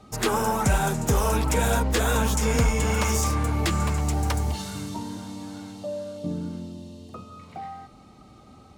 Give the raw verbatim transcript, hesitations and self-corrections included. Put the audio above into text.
Скоро только дождись.